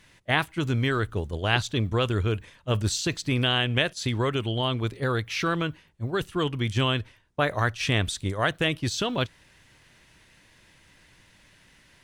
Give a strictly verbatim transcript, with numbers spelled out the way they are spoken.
After the miracle, the lasting brotherhood of the sixty-nine Mets, he wrote it along with Eric Sherman, and we're thrilled to be joined by Art Shamsky. Art, thank you so much.